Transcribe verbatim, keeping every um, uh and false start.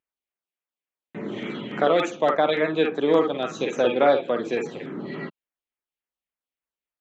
Короче, по Караганде тревога, нас всех собирают полицейских.